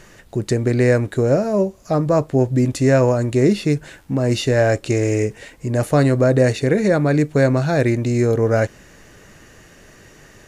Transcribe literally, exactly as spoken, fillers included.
kutembelea mke wao ambapo binti yao angeishi maisha yake. Inafanywa baada ya sherehe ya malipo ya mahari, ndiyo Rura.